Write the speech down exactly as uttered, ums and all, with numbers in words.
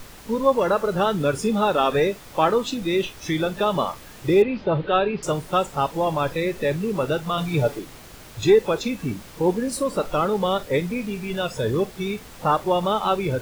પૂર્વ વડાપ્રધાન નરસિંહા રાવે પાડોશી દેશ શ્રીલંકામાં ડેરી સહકારી સંસ્થા સ્થાપવા માટે તેમની મદદ માંગી હતી, જે પછીથી ઓગણીસો સત્તાણુંમાં એનડીડીબીના સહયોગથી સ્થાપવામાં આવી હતી.